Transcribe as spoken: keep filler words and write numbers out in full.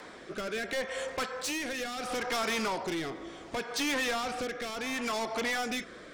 कर रहे हैं कि पच्ची हज़ार सरकारी नौकरियां पच्ची हज़ार सरकारी नौकरियां दी